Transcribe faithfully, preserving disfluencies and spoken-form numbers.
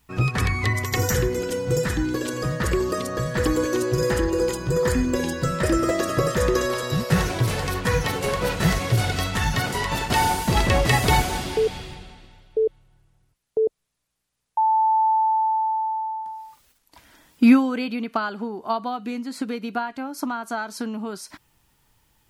यो radio Nepal हो। अब बेन्जु सुवेदीबाट समाचार सुन्नुहोस्।